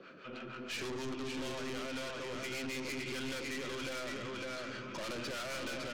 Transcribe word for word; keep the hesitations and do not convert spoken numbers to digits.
شهود الله على توحيده جل في علاه. قال تعالى